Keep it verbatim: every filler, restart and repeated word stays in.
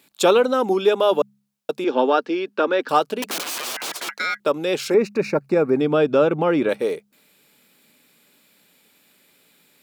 ચલણના મૂલ્યમાં વધતી હોવાથી તમે ખાતરી તમને શ્રેષ્ઠ શક્ય વિનિમય દર મળી રહે.